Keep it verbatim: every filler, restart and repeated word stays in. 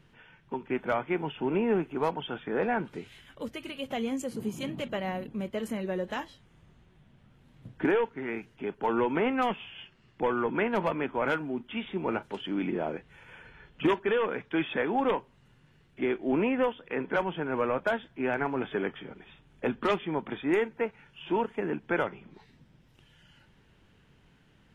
con que trabajemos unidos y que vamos hacia adelante. ¿Usted cree que esta alianza es suficiente para meterse en el balotaje? Creo que, que por lo menos, por lo menos va a mejorar muchísimo las posibilidades. Yo creo, estoy seguro, que unidos entramos en el balotaje y ganamos las elecciones. El próximo presidente surge del peronismo.